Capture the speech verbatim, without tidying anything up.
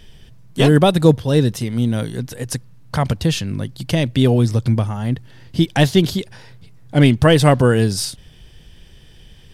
Yeah. You're about to go play the team. You know, it's it's a competition. Like, you can't be always looking behind. He, I think he, I mean, Bryce Harper is